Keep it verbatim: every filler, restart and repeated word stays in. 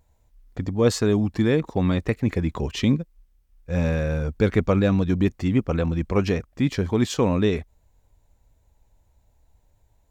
che ti può essere utile come tecnica di coaching, eh, perché parliamo di obiettivi, parliamo di progetti, cioè quali sono le